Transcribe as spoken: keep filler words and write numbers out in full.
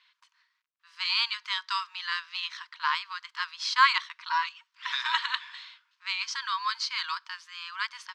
ואין יותר טוב מלהביא חקלאי ועוד את אבישי החקלאי. ויש לנו המון שאלות, אז אולי תספר